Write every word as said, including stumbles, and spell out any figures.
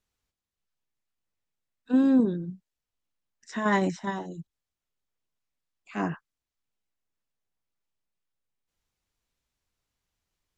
อืมใช่ใช่ค่ะ